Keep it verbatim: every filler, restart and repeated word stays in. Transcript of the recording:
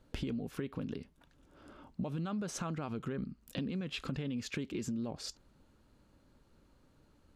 appear more frequently. While the numbers sound rather grim, an image containing a streak isn't lost.